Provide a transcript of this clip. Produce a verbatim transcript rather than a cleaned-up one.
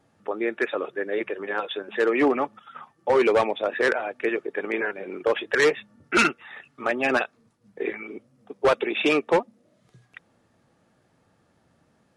correspondientes a los D N I terminados en cero y uno. Hoy lo vamos a hacer a aquellos que terminan en dos y tres, mañana en cuatro y cinco,